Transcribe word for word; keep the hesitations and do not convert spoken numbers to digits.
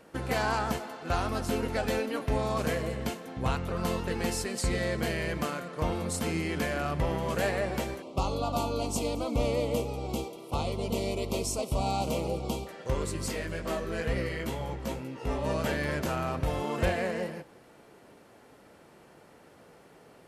La mazurka del mio cuore, quattro note messe insieme ma con stile e amore. Balla, balla insieme a me, fai vedere che sai fare, così insieme balleremo con cuore d'amore.